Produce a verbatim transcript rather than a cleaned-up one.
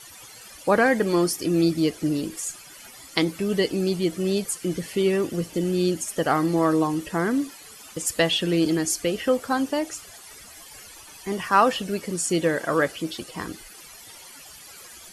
What are the most immediate needs? And do the immediate needs interfere with the needs that are more long-term, especially in a spatial context? And how should we consider a refugee camp?